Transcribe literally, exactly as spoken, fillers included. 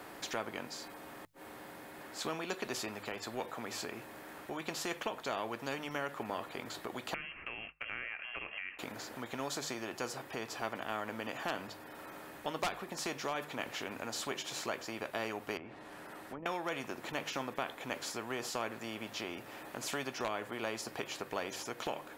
extravagance. So when we look at this indicator, what can we see? Well, we can see a clock dial with no numerical markings, but we can and we can also see that it does appear to have an hour and a minute hand. On the back we can see a drive connection and a switch to select either A or B. We know already that the connection on the back connects to the rear side of the E V G and through the drive relays the pitch of the blades to the clock.